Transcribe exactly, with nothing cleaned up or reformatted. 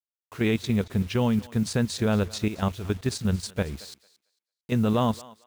creating a conjoined consensuality out of a dissonant space. In the last